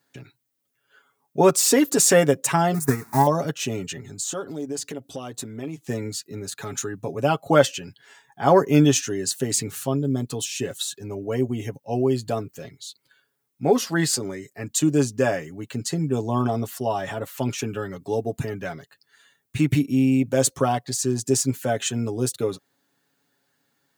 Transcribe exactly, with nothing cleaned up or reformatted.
Well, it's safe to say that times, they are a-changing, and certainly this can apply to many things in this country, but without question, our industry is facing fundamental shifts in the way we have always done things. Most recently, and to this day, we continue to learn on the fly how to function during a global pandemic. P P E, best practices, disinfection, the list goes on.